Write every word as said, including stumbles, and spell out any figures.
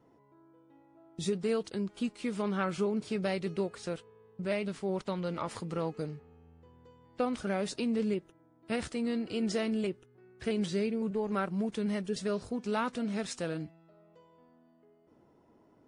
Ze deelt een kiekje van haar zoontje bij de dokter, beide voortanden afgebroken. Tandgruis in de lip, hechtingen in zijn lip, geen zenuw door maar moeten het dus wel goed laten herstellen.